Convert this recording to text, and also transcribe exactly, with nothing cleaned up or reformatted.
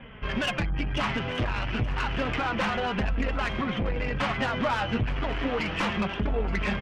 Matter of fact, take off the disguises. I done found out of that pit like Bruce Wayne and Dark Knight Rises. Go forty tells my story.